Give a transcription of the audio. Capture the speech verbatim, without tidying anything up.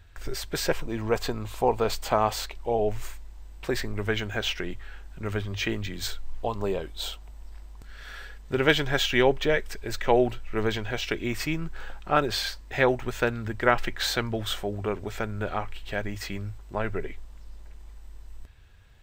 that's specifically written for this task of placing revision history and revision changes on layouts. The revision history object is called revision history eighteen, and it's held within the graphics symbols folder within the ArchiCAD eighteen library.